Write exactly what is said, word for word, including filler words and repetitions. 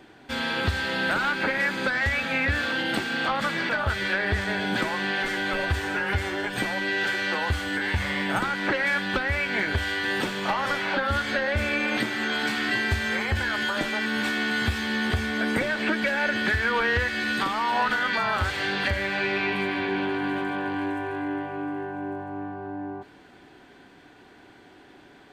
I can't bang you on a Sunday. I can't bang you on a Sunday. Amen, brother. I guess we gotta do it on a Monday.